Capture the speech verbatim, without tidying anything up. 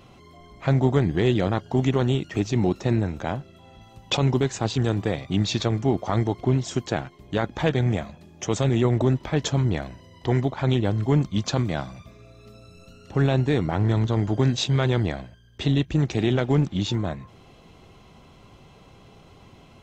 한국은 왜 연합국 일원이 되지 못했는가? 천구백사십 년대 임시정부 광복군 숫자 약 팔백 명, 조선의용군 팔천 명, 동북항일연군 이천 명, 폴란드 망명정부군 십만여 명, 필리핀 게릴라군 이십만,